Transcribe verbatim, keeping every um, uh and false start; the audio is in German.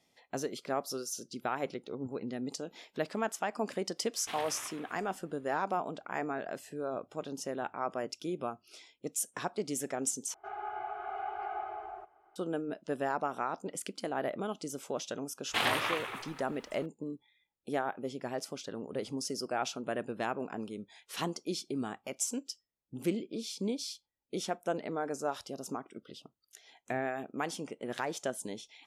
Also ich glaube, so dass die Wahrheit liegt irgendwo in der Mitte. Vielleicht können wir zwei konkrete Tipps rausziehen. Einmal für Bewerber und einmal für potenzielle Arbeitgeber. Jetzt habt ihr diese ganzen Z- zu einem Bewerber raten. Es gibt ja leider immer noch diese Vorstellungsgespräche, die damit enden, ja, welche Gehaltsvorstellung oder ich muss sie sogar schon bei der Bewerbung angeben. Fand ich immer ätzend, will ich nicht. Ich habe dann immer gesagt, ja, das ist marktüblicher. Äh, manchen reicht das nicht.